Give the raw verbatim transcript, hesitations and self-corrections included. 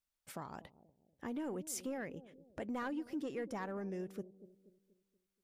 fraud. I know, it's scary, but now you can get your data removed with